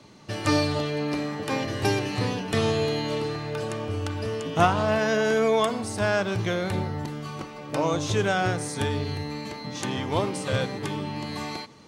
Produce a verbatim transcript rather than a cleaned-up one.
I once had a girl, or should I say, she once had me.